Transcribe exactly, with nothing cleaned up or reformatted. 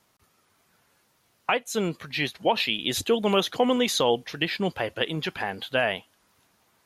Aitzen-produced washi is still the most commonly sold traditional paper in Japan today.